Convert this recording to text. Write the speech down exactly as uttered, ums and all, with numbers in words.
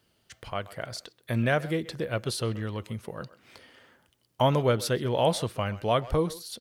podcast and navigate to the episode you're looking for. On the website, you'll also find blog posts,